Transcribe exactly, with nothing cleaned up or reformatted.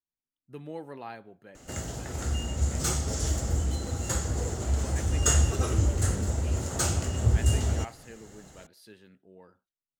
the more reliable bet. I think, I think Josh Taylor wins by decision or